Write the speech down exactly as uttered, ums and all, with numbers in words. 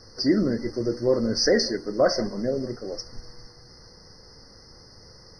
активную и плодотворную сессию под вашим умелым руководством.